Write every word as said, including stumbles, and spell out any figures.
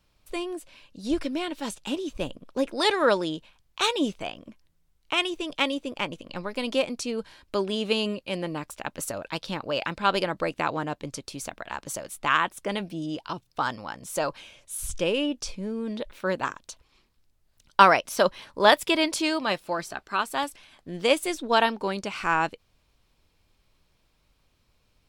things, you can manifest anything, like literally anything, anything, anything, anything. And we're going to get into believing in the next episode. I can't wait. I'm probably going to break that one up into two separate episodes. That's going to be a fun one. So stay tuned for that. All right, so let's get into my four-step process. This is what I'm going to have